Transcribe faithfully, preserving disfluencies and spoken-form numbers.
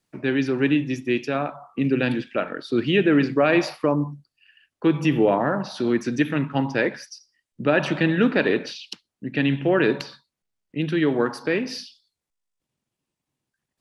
there is already this data in the land use planner. So here there is rice from Côte d'Ivoire, so it's a different context, but you can look at it, you can import it into your workspace.